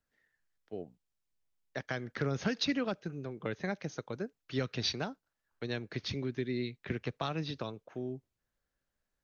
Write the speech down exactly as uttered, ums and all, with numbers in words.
뭐 약간 그런 설치류 같은 걸 생각했었거든? 비어캣이나? 왜냐면 그 친구들이 그렇게 빠르지도 않고